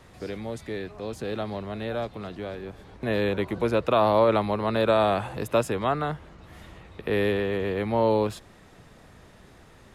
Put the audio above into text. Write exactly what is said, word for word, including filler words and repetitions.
Esperemos que todo se dé de la mejor manera con la ayuda de Dios. El equipo se ha trabajado de la mejor manera esta semana. Eh, hemos